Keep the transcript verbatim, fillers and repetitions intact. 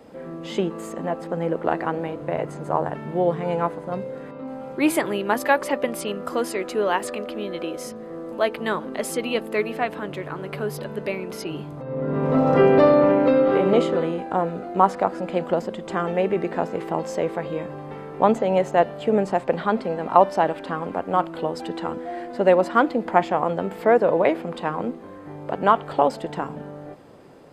sheets, and that's when they look like unmade beds, and all that wool hanging off of them. Recently, muskox have been seen closer to Alaskan communities, like Nome, a city of thirty-five hundred on the coast of the Bering Sea. Initially, um, muskoxen came closer to town, maybe because they felt safer here. One thing is that humans have been hunting them outside of town, but not close to town. So there was hunting pressure on them further away from town, but not close to town.